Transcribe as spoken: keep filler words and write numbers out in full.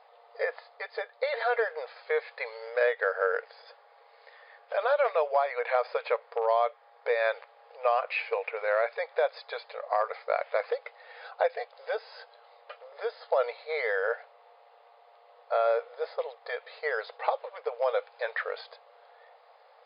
It's it's at eight hundred fifty megahertz. And I don't know why you would have such a broadband notch filter there. I think that's just an artifact. I think I think this this one here, uh, this little dip here is probably the one of interest.